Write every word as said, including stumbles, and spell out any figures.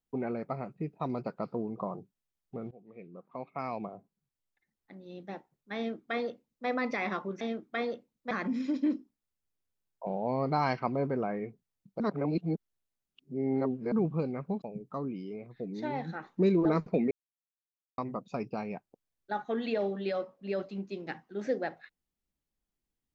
คุณอะไรปะฮะที่ทำมาจากการ์ตูนก่อนเหมือนผมเห็นแบบคร่าวๆมาอันนี้แบบไม่ไม่ไม่มั่นใจค่ะคุณไม่ไม่ไม่ทัน อ๋อได้ครับไม่เป็นไรแต่หนังน้ำอืมเดี๋ยวดูเพลินนะพวกของเกาหลีไงครับผมใช่ค่ะไม่รู้แล้วนะผมมีความแบบใส่ใจอ่ะแล้วเขาเลียวเลียวเลียวจริงๆอ่ะรู้สึกแบบ